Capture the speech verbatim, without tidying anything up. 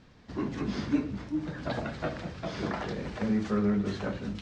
Okay. Any further discussion?